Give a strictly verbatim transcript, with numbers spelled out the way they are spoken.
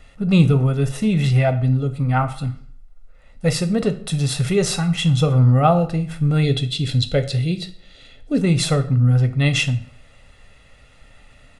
But neither were the thieves he had been looking after. They submitted to the severe sanctions of immorality familiar to Chief Inspector Heat with a certain resignation.